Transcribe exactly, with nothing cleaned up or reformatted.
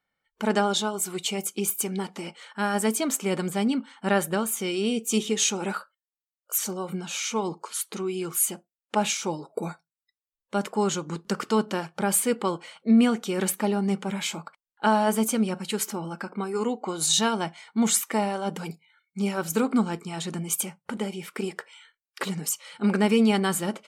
Продолжал звучать из темноты, а затем следом за ним раздался и тихий шорох. Словно шелк струился по шелку. Под кожу будто кто-то просыпал мелкий раскаленный порошок, а затем я почувствовала, как мою руку сжала мужская ладонь. Я вздрогнула от неожиданности, подавив крик. Клянусь, мгновение назад